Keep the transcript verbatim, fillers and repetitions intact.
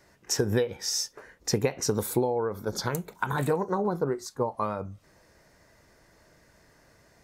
to this to get to the floor of the tank. And I don't know whether it's got um,